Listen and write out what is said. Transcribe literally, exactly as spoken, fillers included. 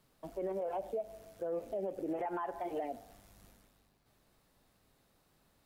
almacenes de base, productos de primera marca en la